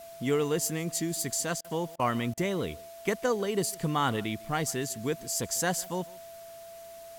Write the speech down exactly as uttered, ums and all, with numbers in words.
You're listening to Successful Farming Daily. Get the latest commodity prices with Successful